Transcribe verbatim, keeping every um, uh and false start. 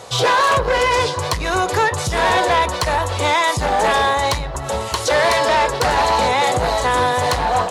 Sure wish you could turn back the hands of time. Turn back the hands of time.